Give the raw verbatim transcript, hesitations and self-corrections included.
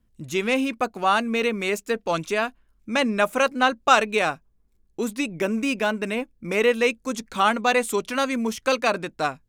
ਜਿਵੇਂ ਹੀ ਪਕਵਾਨ ਮੇਰੇ ਮੇਜ਼ 'ਤੇ ਪਹੁੰਚਿਆ, ਮੈਂ ਨਫ਼ਰਤ ਨਾਲ ਭਰ ਗਿਆ। ਉਸ ਦੀ ਗੰਦੀ ਗੰਧ ਨੇ ਮੇਰੇ ਲਈ ਕੁੱਝ ਖਾਣ ਬਾਰੇ ਸੋਚਣਾ ਵੀ ਮੁਸ਼ਕਲ ਕਰ ਦਿੱਤਾ।